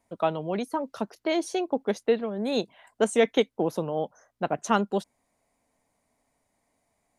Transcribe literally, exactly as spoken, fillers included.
なんかあの森さん確定申告してるのに、私が結構その、なんかちゃんと